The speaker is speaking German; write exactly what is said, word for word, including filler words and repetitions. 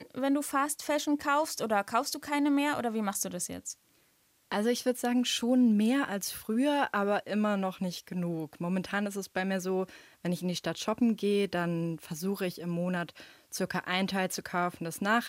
wenn du Fast Fashion kaufst oder kaufst du keine mehr oder wie machst du das jetzt? Also ich würde sagen, schon mehr als früher, aber immer noch nicht genug. Momentan ist es bei mir so, wenn ich in die Stadt shoppen gehe, dann versuche ich im Monat circa ein Teil zu kaufen, das nach